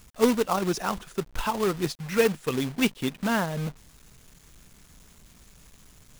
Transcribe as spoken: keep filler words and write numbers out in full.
Oh, that I was out of the power of this dreadfully wicked man!"